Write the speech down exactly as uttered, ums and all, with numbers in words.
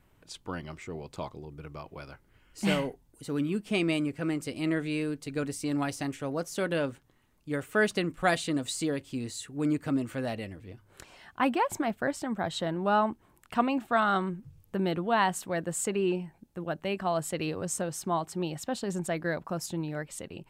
spring, I'm sure we'll talk a little bit about weather. So, so when you came in, you come in to interview, to go to C N Y Central. What's sort of your first impression of Syracuse when you come in for that interview? I guess my first impression, well, coming from the Midwest, where the city, the, what they call a city, it was so small to me, especially since I grew up close to New York City.